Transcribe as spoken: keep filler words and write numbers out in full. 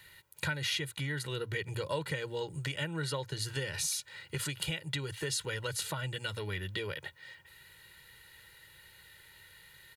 kind of shift gears a little bit and go, okay, well, the end result is this. If we can't do it this way, let's find another way to do it.